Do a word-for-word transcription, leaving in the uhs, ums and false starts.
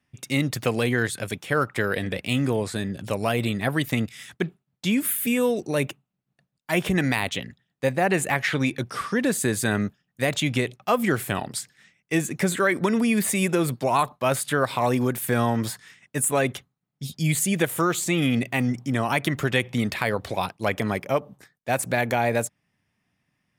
into the layers of a character and the angles and the lighting, everything. But do you feel like, I can imagine that that is actually a criticism that you get of your films? Is because, right, when we see those blockbuster Hollywood films, it's like you see the first scene and, you know, I can predict the entire plot. Like, I'm like, oh, that's a bad guy. That's